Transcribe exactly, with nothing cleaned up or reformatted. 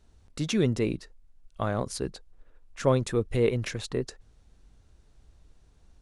"Did you indeed?" I answered, trying to appear interested.